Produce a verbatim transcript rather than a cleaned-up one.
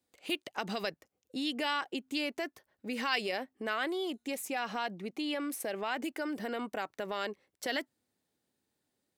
Hit अभवत्। ईगा इत्येतत् विहाय नानी इत्यस्याः द्वितीयं सर्वाधिकं धनं प्राप्तवान् चलच्चित्रम्।